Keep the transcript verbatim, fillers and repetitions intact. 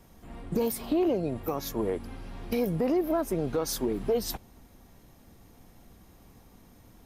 There's healing in God's word. There's deliverance in God's word. There's